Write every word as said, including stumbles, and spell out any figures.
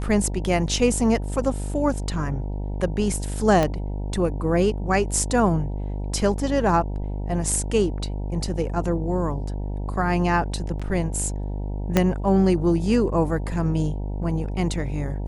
prince began chasing it for the fourth time. The beast fled to a great white stone, tilted it up, and escaped into the other world, crying out to the prince, "Then only will you overcome me when you enter here."